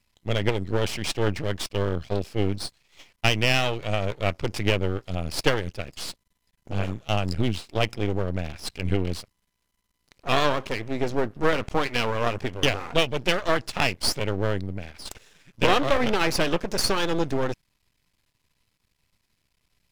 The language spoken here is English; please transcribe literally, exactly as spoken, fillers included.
when I go to the grocery store, drugstore, Whole Foods, I now uh, uh, put together uh, stereotypes on, on who's likely to wear a mask and who isn't. Oh, okay, because we're we're at a point now where a lot of people are yeah, not. No, but there are types that are wearing the mask. There well, I'm are, very nice. I look at the sign on the door to